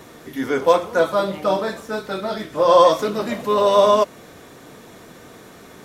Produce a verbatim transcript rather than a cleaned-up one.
Et tu veux pas que ta femme t'embête, ça te marie pas, ça te marie pas.